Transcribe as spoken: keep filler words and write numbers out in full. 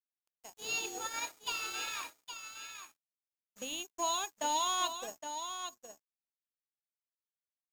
D for dog. Dog.